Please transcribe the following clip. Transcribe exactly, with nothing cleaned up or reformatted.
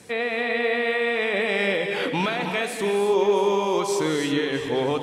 महसूस ये हो